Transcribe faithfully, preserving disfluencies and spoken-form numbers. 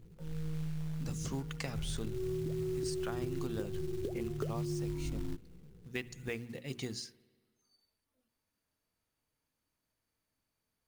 The fruit capsule is triangular in cross section with winged edges.